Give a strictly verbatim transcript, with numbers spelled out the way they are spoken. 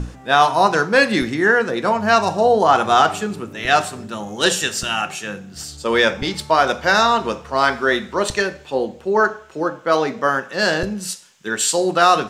Now on their menu here, they don't have a whole lot of options, but they have some delicious options. So we have meats by the pound with prime grade brisket, pulled pork, pork belly burnt ends. They're sold out of